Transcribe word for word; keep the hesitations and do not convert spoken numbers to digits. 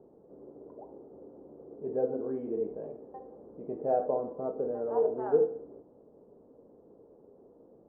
It doesn't read anything. You can tap on something and it'll read it.